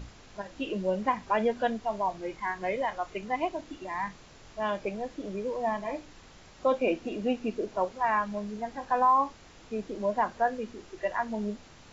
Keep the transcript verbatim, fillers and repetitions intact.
Mà chị muốn giảm bao nhiêu cân trong vòng mấy tháng đấy là nó tính ra hết cho chị à. Là tính cho chị, ví dụ là đấy, cơ thể chị duy trì sự sống là một nghìn năm trăm calo, thì chị muốn giảm cân thì chị chỉ cần ăn một nghìn